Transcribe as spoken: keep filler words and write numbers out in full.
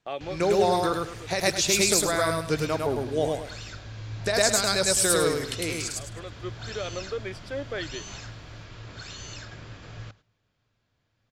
no longer had to chase around the number one. That's not necessarily the case.